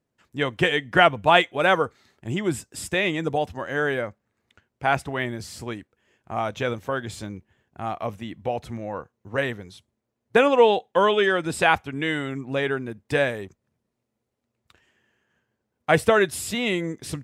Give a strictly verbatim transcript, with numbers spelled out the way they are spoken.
you know, get, grab a bite, whatever. And he was staying in the Baltimore area, passed away in his sleep. Uh, Jaylon Ferguson uh, of the Baltimore Ravens. Then a little earlier this afternoon, later in the day, I started seeing some